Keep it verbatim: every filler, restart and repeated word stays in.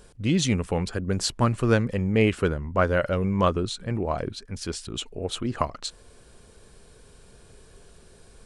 These uniforms had been spun for them and made for them by their own mothers and wives and sisters or sweethearts.